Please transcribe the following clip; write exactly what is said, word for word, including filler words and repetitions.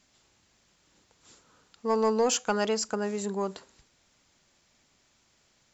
лололошка нарезка на весь год